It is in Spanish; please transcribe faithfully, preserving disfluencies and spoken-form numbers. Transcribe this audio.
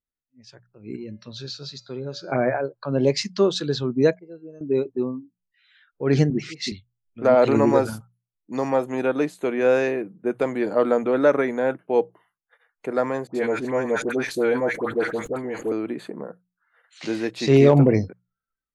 Exacto. Y entonces esas historias, a al con el éxito se les olvida que ellos vienen de de un origen difícil. Lo único que Claro, olvidan, nomás, ¿no? nomás mira la historia de, de también, hablando de la reina del pop, que la mencionas, imagínate la historia de Michael Jackson también fue durísima, desde Sí, chiquito. hombre.